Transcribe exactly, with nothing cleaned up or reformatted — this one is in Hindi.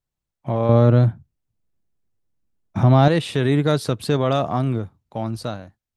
और हमारे शरीर का सबसे बड़ा अंग कौन सा है?